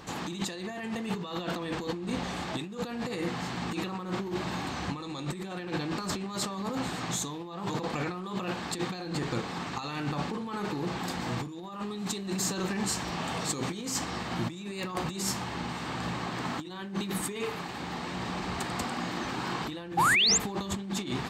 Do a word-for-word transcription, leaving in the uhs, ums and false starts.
ఇది చదివారంటే మీకు బాగా అర్థమైపోతుంది. ఎందుకంటే ఇక్కడ మనకు మన మంత్రి గారైన గంటా శ్రీనివాసరావు గారు సోమవారం ఒక ప్రకటనలో చెప్పారని చెప్పారు. అలాంటప్పుడు మనకు గురువారం నుంచి ఎందుకు ఇస్తారు friends? So please be wear of this. ఇలాంటి ఫేక్ ఇలాంటి ఫేక్ ఫొటోస్ నుంచి